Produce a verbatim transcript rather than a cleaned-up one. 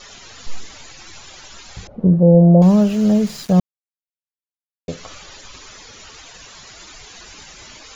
Бумажный самолет.